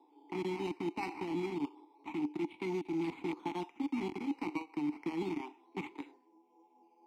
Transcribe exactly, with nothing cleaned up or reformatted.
Репутация Мэри, представительница характерной греко-балканская эра,